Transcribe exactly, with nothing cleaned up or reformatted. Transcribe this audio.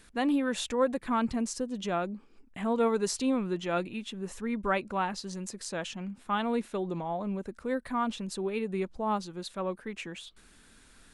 Then he restored the contents to the jug, held over the steam of the jug each of the three bright glasses in succession, finally filled them all, and with a clear conscience awaited the applause of his fellow creatures.